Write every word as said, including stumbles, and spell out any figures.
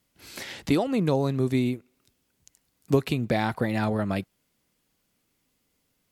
The only Nolan movie, looking back right now, where I'm like,